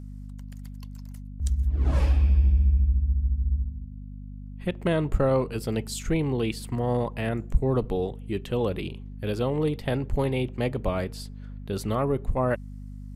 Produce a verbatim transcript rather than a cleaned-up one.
Hitman Pro is an extremely small and portable utility. It is only ten point eight megabytes, does not require